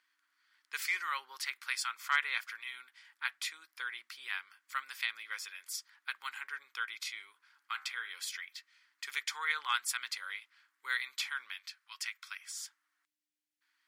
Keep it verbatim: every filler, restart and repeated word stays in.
The funeral will take place on Friday afternoon at two thirty p.m. from the family residence at one thirty-two Ontario Street to Victoria Lawn Cemetery, where interment will take place.